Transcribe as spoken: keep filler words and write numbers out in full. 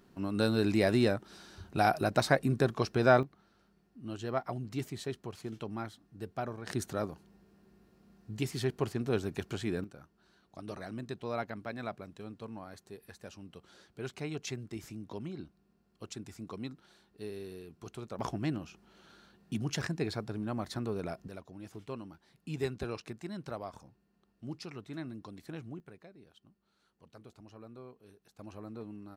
del día a día, la, la tasa intercospedal nos lleva a un dieciséis por ciento más de paro registrado. dieciséis por ciento desde que es presidenta, cuando realmente toda la campaña la planteó en torno a este, este asunto. Pero es que hay ochenta y cinco mil eh, puestos de trabajo menos y mucha gente que se ha terminado marchando de la, de la comunidad autónoma. Y de entre los que tienen trabajo, muchos lo tienen en condiciones muy precarias, ¿no? Por tanto, estamos hablando, eh, estamos hablando de una